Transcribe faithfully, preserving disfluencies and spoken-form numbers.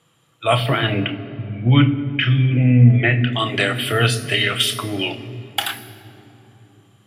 Lover and Woodtoon met on their first day of school.